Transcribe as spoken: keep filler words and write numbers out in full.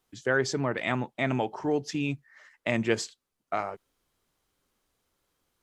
very similar to am- animal cruelty and just uh,